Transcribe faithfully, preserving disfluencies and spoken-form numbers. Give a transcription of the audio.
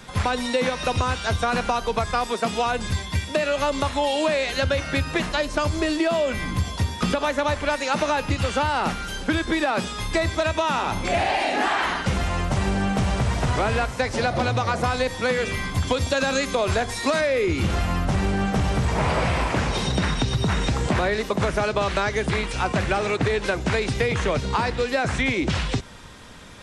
Monday of the month at sana bago matapos ang buwan, meron kang mag-uwi na may pipit na isang milyon. Sabay-sabay po natin abangan dito sa Pilipinas. Game pa na ba? Game na! Well, nag-text sila pala makasali. Players, punta na rito. Let's play! Mahilig magbasa ng mga magazines at naglalaro din ng PlayStation. Idol niya si